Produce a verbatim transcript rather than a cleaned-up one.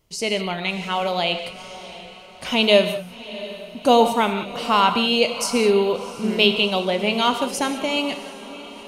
interested in learning how to like kind of go from hobby to making a living off of something.